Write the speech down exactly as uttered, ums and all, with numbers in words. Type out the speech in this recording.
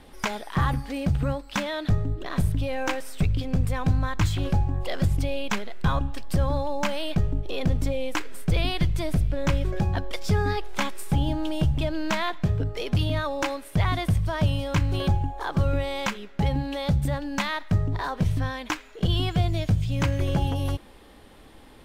Thought I'd be broken, mascara streaking down my cheek, devastated out the doorway, in a daze, state of disbelief. I bet you like that, seeing me get mad, but baby I won't satisfy your need. I've already been there, done that, I'll be fine even if you leave.